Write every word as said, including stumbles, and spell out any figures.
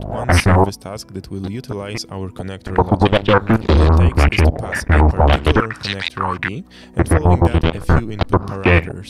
One surface task that will utilize our connector logic. All it takes is to pass a particular connector I D and following that a few input parameters.